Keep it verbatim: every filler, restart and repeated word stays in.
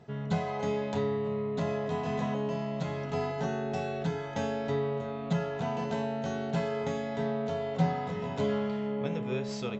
When the verse sort of